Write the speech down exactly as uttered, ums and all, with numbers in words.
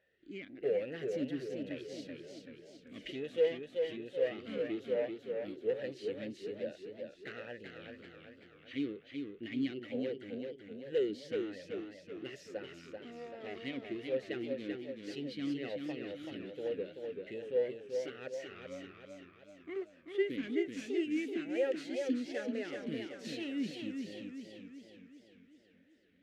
一两个人，那这就是美食。比如说，比如说，比如说，我很喜欢吃的咖喱，还有还有南洋口味的热沙呀、拉萨啊，还有比如说像那个新香料放了很多的，比如说沙茶。嗯，所以反正气郁反而要吃新香料，气郁体质。